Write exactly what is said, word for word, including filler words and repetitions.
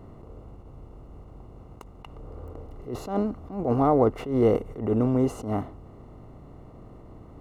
Esian mbɔho awɔtwe yɛ aduonum esia.